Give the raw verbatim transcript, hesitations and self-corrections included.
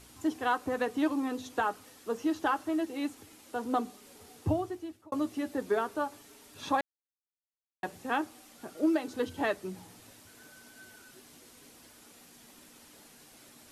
sich gerade Pervertierungen statt. Was hier stattfindet, ist, dass man positiv konnotierte Wörter scheuert, ja? Unmenschlichkeiten.